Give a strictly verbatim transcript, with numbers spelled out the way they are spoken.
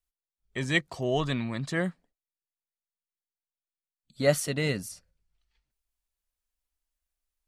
Is it cold in winter? Yes, it is.